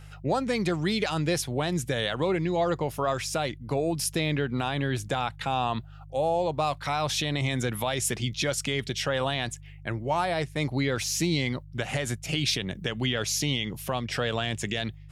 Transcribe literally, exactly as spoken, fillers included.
One thing to read on this Wednesday, I wrote a new article for our site, gold standard niners dot com, all about Kyle Shanahan's advice that he just gave to Trey Lance and why I think we are seeing the hesitation that we are seeing from Trey Lance. Again,